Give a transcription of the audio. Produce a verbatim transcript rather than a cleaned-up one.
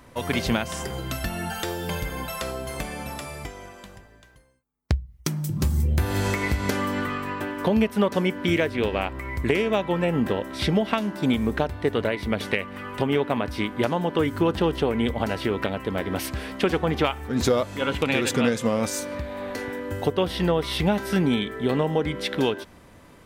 お送りします。今月のトミッピーラジオはれいわごねんど下半期に向かってと題しまして、富岡町山本育夫町長にお話を伺ってまいります。町長、こんにちは。こんにちは。よろしくお願いします。よろしくお願いします。今年のしがつに夜の森地区を